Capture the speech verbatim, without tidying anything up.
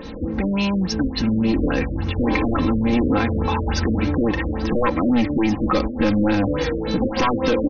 beans and some meatloaf to make out the meatloaf. Oh, that's going to be good. So what that means, we've got them uh, sliced up